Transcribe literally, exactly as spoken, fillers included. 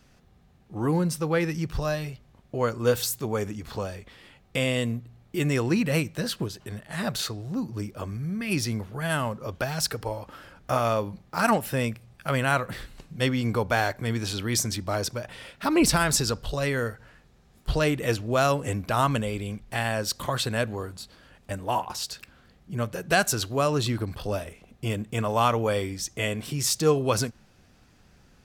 ruins the way that you play or it lifts the way that you play. And in the Elite Eight, this was an absolutely amazing round of basketball. Uh, I don't think, I mean, I don't, maybe you can go back, maybe this is recency bias, but how many times has a player played as well and dominating as Carson Edwards and lost? You know, that that's as well as you can play in, in a lot of ways. And he still wasn't